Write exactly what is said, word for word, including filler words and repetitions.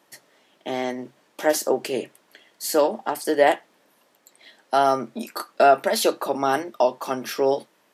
and press OK. So after that, um, you, uh, press your command or control